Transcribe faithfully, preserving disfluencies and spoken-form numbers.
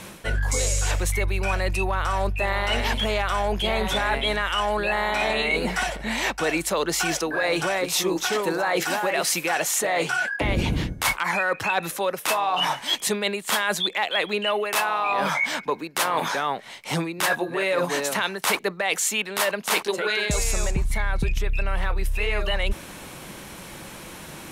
and quit, but still we wanna do our own thing, play our own game, drive in our own lane. But he told us he's the way, the truth, the life. What else he gotta say? Hey, I heard pride before the fall. Too many times we act like we know it all, but we don't, don't, and we never will. It's time to take the back seat and let them take the wheel. So many times we're dripping on how we feel. That ain't